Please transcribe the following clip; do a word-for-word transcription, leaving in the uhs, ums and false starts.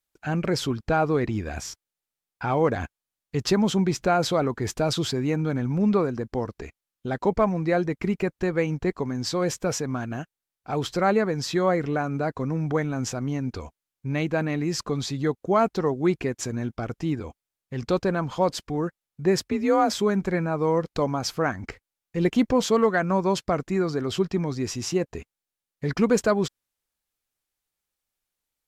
han resultado heridas. Ahora, echemos un vistazo a lo que está sucediendo en el mundo del deporte. La Copa Mundial de Cricket T veinte comenzó esta semana. Australia venció a Irlanda con un buen lanzamiento. Nathan Ellis consiguió cuatro wickets en el partido. El Tottenham Hotspur despidió a su entrenador Thomas Frank. El equipo solo ganó dos partidos de los últimos diecisiete. El club está buscando